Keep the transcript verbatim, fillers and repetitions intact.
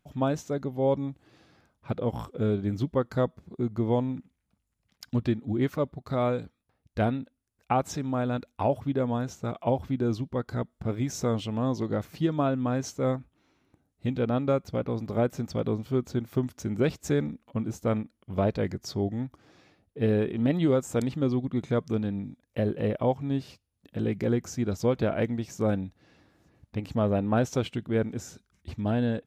auch Meister geworden, hat auch äh, den Supercup äh, gewonnen und den UEFA-Pokal. Dann A C Mailand, auch wieder Meister, auch wieder Supercup, Paris Saint-Germain, sogar viermal Meister hintereinander, zweitausenddreizehn, zweitausendvierzehn, fünfzehn, sechzehn und ist dann weitergezogen. Äh, in Man U hat es dann nicht mehr so gut geklappt und in L A auch nicht. L A Galaxy, das sollte ja eigentlich sein, denke ich mal, sein Meisterstück werden, ist, ich meine,